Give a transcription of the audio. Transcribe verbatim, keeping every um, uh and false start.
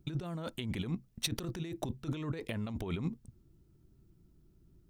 വലുതാണ് എങ്കിലും ചിത്രത്തിലെ കുത്തുകളുടെ എണ്ണം പോലും